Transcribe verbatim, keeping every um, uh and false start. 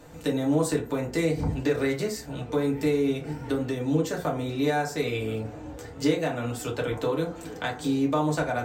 Tenemos el Puente de Reyes, un puente donde muchas familias eh, llegan a nuestro territorio. Aquí vamos a garantizar